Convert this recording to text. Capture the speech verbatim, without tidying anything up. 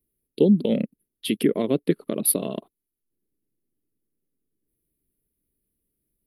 どんどん時給上がっていくからさ、